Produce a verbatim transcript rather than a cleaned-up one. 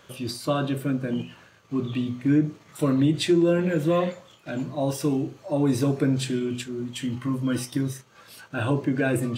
If you saw different, then would be good for me to learn as well. I'm also always open to, to, to improve my skills. I hope you guys enjoy.